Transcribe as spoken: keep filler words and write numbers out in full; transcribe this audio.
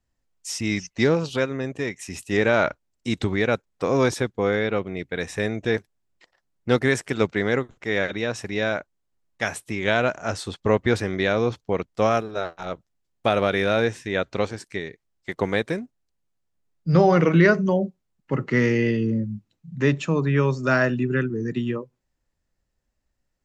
Si Dios realmente existiera y tuviera todo ese poder omnipresente, ¿no crees que lo primero que haría sería castigar a sus propios enviados por todas las barbaridades y atroces que, que cometen? No, en realidad no, porque de hecho Dios da el libre albedrío